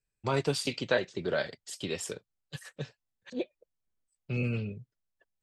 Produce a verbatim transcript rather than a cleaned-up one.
毎年行きたいってぐらい好きです。うん。